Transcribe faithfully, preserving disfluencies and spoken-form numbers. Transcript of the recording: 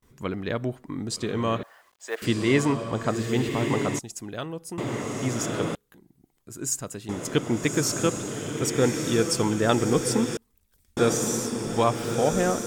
weil im Lehrbuch müsst ihr immer sehr viel lesen, man kann sich wenig behalten, man kann es nicht zum Lernen nutzen. Dieses Skript, es ist tatsächlich ein Skript, ein dickes Skript, das könnt ihr zum Lernen benutzen. Das war vorher